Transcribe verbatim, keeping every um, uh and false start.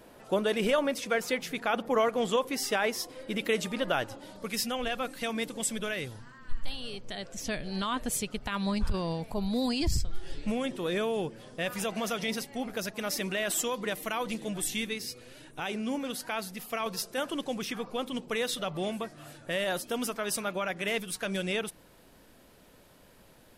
quando ele realmente estiver certificado por órgãos oficiais e de credibilidade, porque senão leva realmente o consumidor a erro. Tem, nota-se que está muito comum isso? Muito. Eu é, fiz algumas audiências públicas aqui na Assembleia sobre a fraude em combustíveis. Há inúmeros casos de fraudes, tanto no combustível quanto no preço da bomba. É, estamos atravessando agora a greve dos caminhoneiros.